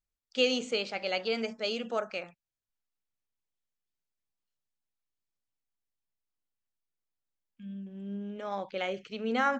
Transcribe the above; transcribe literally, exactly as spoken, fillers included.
¿Qué dice ella? ¿Que la quieren despedir por qué? Mm, No, que la discriminaban